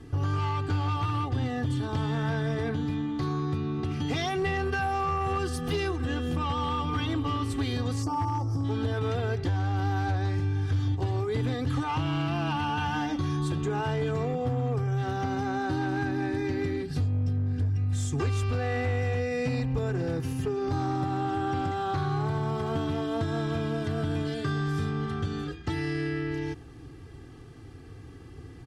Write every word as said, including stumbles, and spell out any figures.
I'll go in time, and in those beautiful rainbows we will soar, we'll never die or even cry. So dry your eyes, switchblade butterfly.